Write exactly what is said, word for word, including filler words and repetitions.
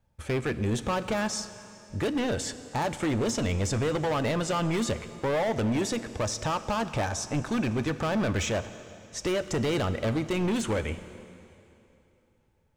Favorite news podcasts? Good news! Ad-free listening is available on Amazon Music for all the music plus top podcasts included with your Prime membership. Stay up to date on everything newsworthy.